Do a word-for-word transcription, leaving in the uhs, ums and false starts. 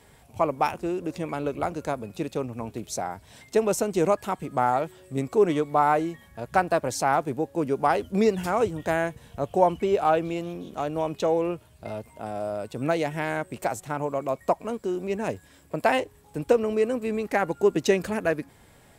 พอระบาดคือดึกขึ้นมาเลือกล้างคือการบัญชีชนของน้องตีบสาจังหวัดสันติรัฐทัพพิบาลมีกู้นโยบายการแต่ประสาผิดพวกกู้นโยบายมีนหาอย่างการความปีไอมีนไอนอมโจลจำนายาฮาปีกาสถานโหดดตกนั่นคือมีนให้ปัจจัยถึงเติมน้องมีนนั่นวิมีการประกวดไปเชิงคลาดได้